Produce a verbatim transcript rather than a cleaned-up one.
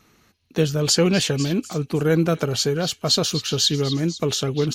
Des del seu naixement, el torrent de Tresserres passa successivament pels següents